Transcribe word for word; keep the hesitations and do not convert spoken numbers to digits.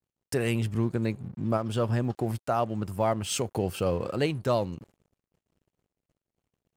trainingsbroek en ik maak mezelf helemaal comfortabel met warme sokken of zo. Alleen dan.